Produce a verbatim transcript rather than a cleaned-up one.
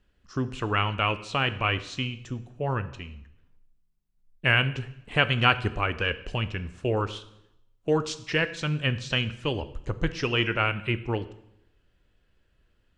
troops around outside by sea to quarantine. And, having occupied that point in force, Forts Jackson and Saint Philip capitulated on April